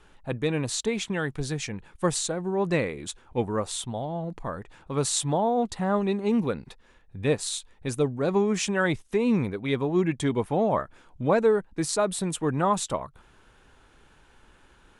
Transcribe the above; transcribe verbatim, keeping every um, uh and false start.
had been in a stationary position for several days over a small part of a small town in England. This is the revolutionary thing that we have alluded to before. Whether the substance were nostoc